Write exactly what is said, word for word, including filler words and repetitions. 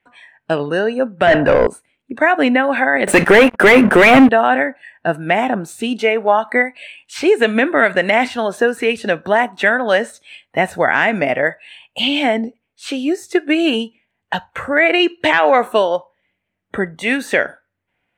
A'Lelia Bundles. You probably know her. It's a great-great-granddaughter of Madam C J Walker. She's a member of the National Association of Black Journalists. That's where I met her. And she used to be a pretty powerful producer